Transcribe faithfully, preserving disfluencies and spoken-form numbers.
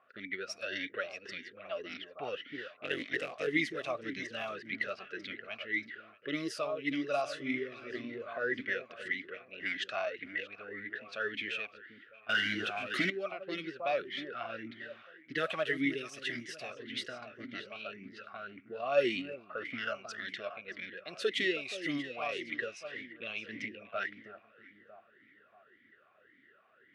going to give us a great insight. We know that, but you know, I think the reason we're talking about this now is because of this documentary, but also, you know, the last few years we heard about the Free Britney hashtag and maybe the word conservatorship, and I kind of wondered what it was about. And the documentary really is a chance to understand what that means and why her fans are talking about it in such a strong way, because, you know, even thinking back